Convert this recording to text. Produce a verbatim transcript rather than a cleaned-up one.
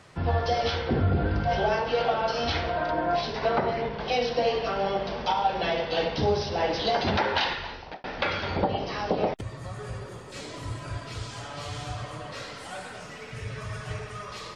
All day, so I get all in. She going and stay on all night like torchlights. Let me out here.